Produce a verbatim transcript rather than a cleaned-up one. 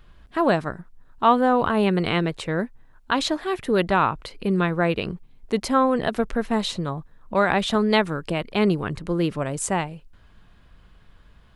However, although I am an amateur, I shall have to adopt, in my writing, the tone of a professional, or I shall never get anyone to believe what I say.